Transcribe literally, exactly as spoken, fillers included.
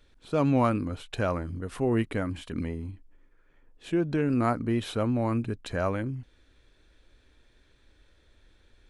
Someone must tell him before he comes to me. Should there not be someone to tell him?